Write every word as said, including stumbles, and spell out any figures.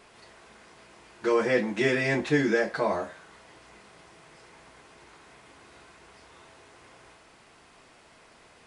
go ahead and get into that car.